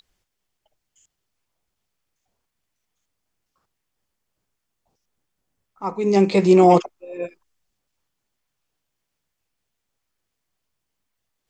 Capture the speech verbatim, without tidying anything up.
Ah, quindi anche di notte.